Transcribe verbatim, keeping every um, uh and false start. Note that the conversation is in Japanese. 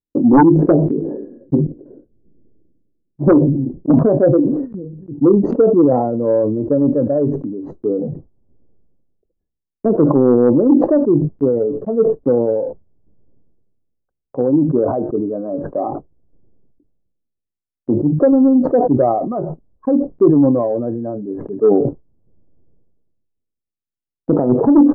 森近く。森近くが、あの、めちゃめちゃ大好きでして、なんかこう、メンチカツってキャベツとこうお肉入ってるじゃないですか。で実家のメンチカツが、まあ、入ってるものは同じなんですけど、だからキャベツ